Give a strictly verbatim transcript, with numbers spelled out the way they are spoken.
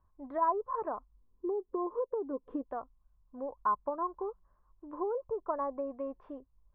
Driver, ମୁଁ ବହୁତ ଦୁଃଖିତ। ମୁଁ ଆପଣଙ୍କୁ ଭୁଲ ଠିକଣା ଦେଇ ଦେଇଛି।